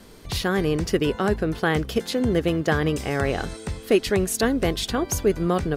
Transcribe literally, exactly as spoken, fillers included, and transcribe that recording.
Shine into the open-plan kitchen living dining area, featuring stone bench tops with modern